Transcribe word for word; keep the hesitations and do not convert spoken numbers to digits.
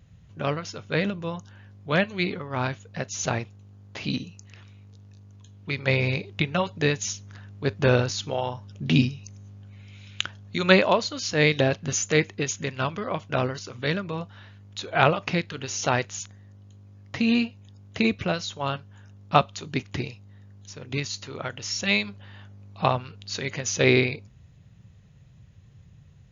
dollars available when we arrive at site T. We may denote this with the small d. You may also say that the state is the number of dollars available to allocate to the sites T, T plus one, up to big T. So these two are the same. Um, so you can say